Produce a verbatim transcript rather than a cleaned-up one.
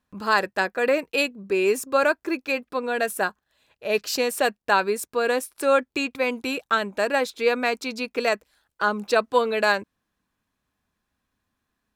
भारताकडेन एक बेस बरो क्रिकेट पंगड आसा. एकशे सत्तावीस परस चड टी ट्वेंटी आंतरराश्ट्रीय मॅची जिखल्यात आमच्या पंगडान.